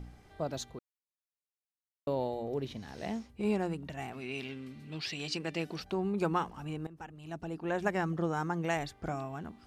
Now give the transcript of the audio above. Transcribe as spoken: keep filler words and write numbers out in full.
pot escollir original, eh? Jo no dic res, vull dir, no sé, hi ha gent que té costum, jo, home, evidentment per mi la pel·lícula és la que vam rodar en anglès, però, bueno,